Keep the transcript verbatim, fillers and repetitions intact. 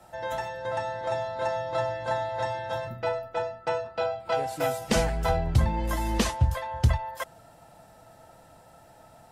Guess who's back?